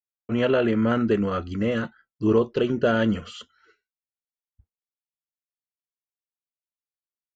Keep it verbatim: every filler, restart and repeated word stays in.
colonial alemán de Nueva Guinea duró treinta años.